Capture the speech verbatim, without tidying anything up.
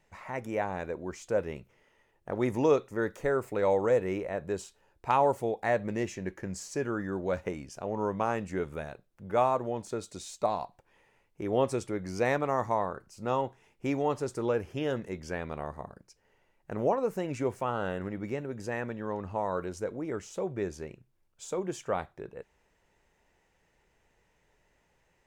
Haggai that we're studying. Now, we've looked very carefully already at this powerful admonition to consider your ways. I want to remind you of that. God wants us to stop. He wants us to examine our hearts. No, He wants us to let Him examine our hearts. And one of the things you'll find when you begin to examine your own heart is that we are so busy, so distracted.